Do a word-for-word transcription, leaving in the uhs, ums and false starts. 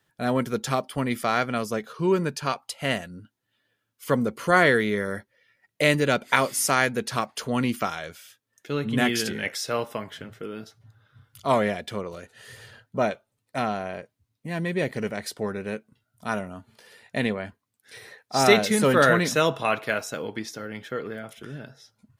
and I went to the top twenty-five, and I was like, who in the top ten from the prior year ended up outside the top twenty-five? I feel like you needed year. an Excel function for this. Oh yeah, totally. But uh, yeah, maybe I could have exported it. I don't know. Anyway, stay tuned uh, so for our twenty Excel podcast that will be starting shortly after this.